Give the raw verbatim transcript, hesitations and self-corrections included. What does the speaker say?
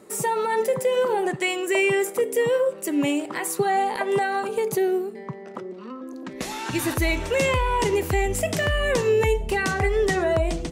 Someone to do all the things you used to do to me. I swear I know you do. Used to take me out in your fancy car and make out in the rain.